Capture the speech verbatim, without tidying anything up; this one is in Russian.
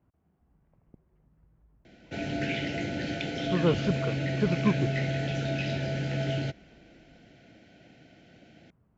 Что за ошибка? Что ты тупишь?